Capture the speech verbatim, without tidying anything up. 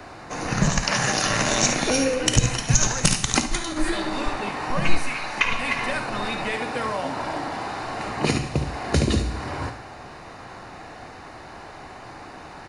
Absolutely crazy. They definitely gave it their all.